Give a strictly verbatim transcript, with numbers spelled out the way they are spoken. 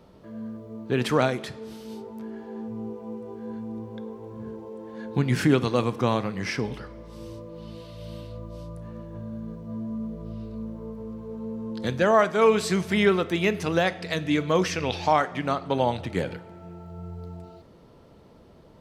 that it's right when you feel the love of God on your shoulder. And there are those who feel that the intellect and the emotional heart do not belong together.